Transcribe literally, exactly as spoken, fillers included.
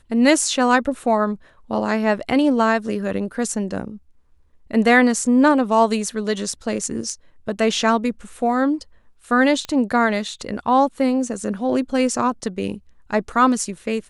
And this shall I perform while I have any livelihood in Christendom. And there is none of all these religious places, but they shall be performed, furnished and garnished in all things as an holy place ought to be. I promise you faithfully.